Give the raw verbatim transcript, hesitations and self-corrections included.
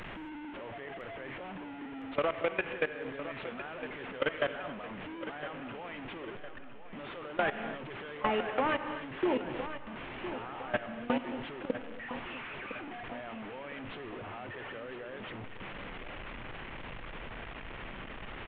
Ok, perfecto. Solo puedes mencionar que se oiga el ambas. I am going to. No solo el I, sino que se oiga el I. I going to. I am going to. I am going to. Ajá, que se oiga eso.